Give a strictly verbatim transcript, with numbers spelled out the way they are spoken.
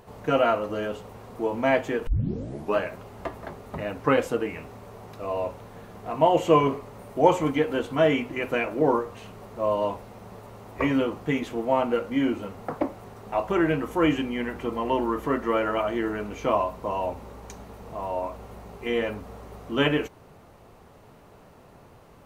cut out of this will match it flat and press it in. Uh, I'm also, once we get this made, if that works, uh, either piece we'll wind up using, I'll put it in the freezing unit to my little refrigerator out here in the shop, uh, uh, and let it